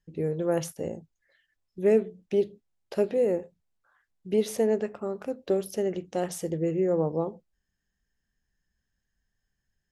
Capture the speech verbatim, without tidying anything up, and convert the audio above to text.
gidiyor üniversiteye. Ve bir tabii bir senede kanka dört senelik dersleri veriyor babam.